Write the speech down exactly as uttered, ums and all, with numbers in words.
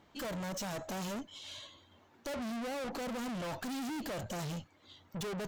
करना चाहता है तब युवा होकर वह नौकरी ही करता है। जो